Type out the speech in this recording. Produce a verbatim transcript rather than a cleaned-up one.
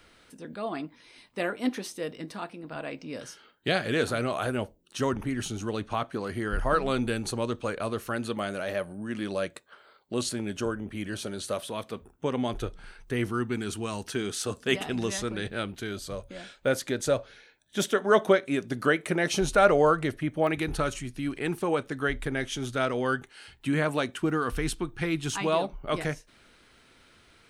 they're going that are interested in talking about ideas. Yeah, it is. I know. I know. Jordan Peterson's really popular here at Heartland, and some other play other friends of mine that I have really like listening to Jordan Peterson and stuff. So I'll have to put them onto Dave Rubin as well too, so they yeah, can exactly. listen to him too. So yeah. that's good. So just real quick, the great connections dot org. If people want to get in touch with you, info at the great connections dot org. Do you have like Twitter or Facebook page as I well? Do. Okay. Yes.